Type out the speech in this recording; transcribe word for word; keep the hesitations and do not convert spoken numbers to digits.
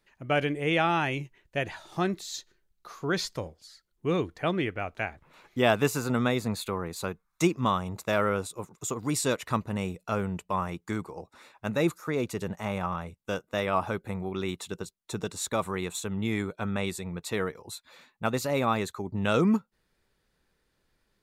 about an A I that hunts crystals. Whoa, tell me about that. Yeah, this is an amazing story. So DeepMind, they're a sort of research company owned by Google, and they've created an A I that they are hoping will lead to the, to the discovery of some new amazing materials. Now, this A I is called GNOME.